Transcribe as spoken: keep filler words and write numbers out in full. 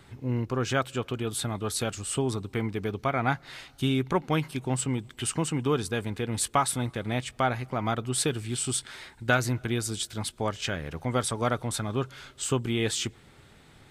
um projeto de autoria do senador Sérgio Souza, do P M D B do Paraná, que propõe que, consumid- que os consumidores devem ter um espaço na internet para reclamar dos serviços das empresas de transporte aéreo. Eu converso agora com o senador sobre este